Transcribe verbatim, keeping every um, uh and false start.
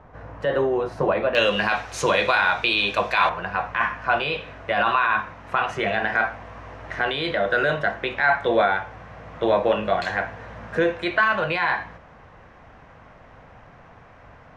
จะดูสวยกว่าเดิมนะครับสวยกว่าปีเก่าๆนะครับอ่ะคราวนี้เดี๋ยวเรามาฟังเสียงกันนะครับคราวนี้เดี๋ยวจะเริ่มจากปิกอัพตัวตัวบนก่อนนะครับคือกีตาร์ตัวเนี้ย